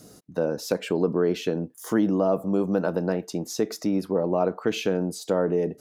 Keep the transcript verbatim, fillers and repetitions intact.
the sexual liberation, free love movement of the nineteen sixties, where a lot of Christians started